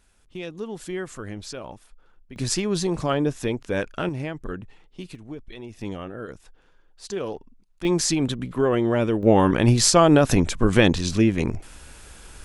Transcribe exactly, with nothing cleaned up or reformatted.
He had little fear for himself, because he was inclined to think that, unhampered, he could whip anything on earth. Still, things seemed to be growing rather warm, and he saw nothing to prevent his leaving.